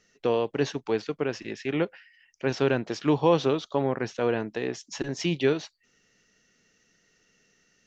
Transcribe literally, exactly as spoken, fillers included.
todo presupuesto, por así decirlo. Restaurantes lujosos como restaurantes sencillos.